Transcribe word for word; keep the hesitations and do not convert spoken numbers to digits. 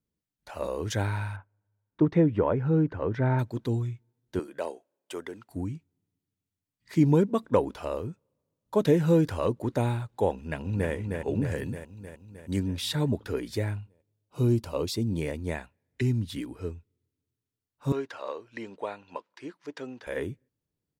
Thở ra. Tôi theo dõi hơi thở ra của tôi từ đầu cho đến cuối. Khi mới bắt đầu thở, có thể hơi thở của ta còn nặng nề, hỗn hển, nhưng sau một thời gian, hơi thở sẽ nhẹ nhàng, êm dịu hơn. Hơi thở liên quan mật thiết với thân thể,